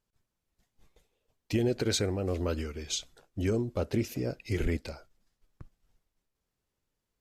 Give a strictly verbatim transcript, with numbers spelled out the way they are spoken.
Tiene tres hermanos mayores: John, Patricia y Rita.